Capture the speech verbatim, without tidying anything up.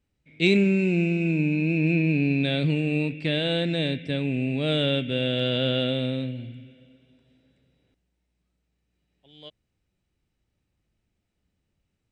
إنه كان توابا.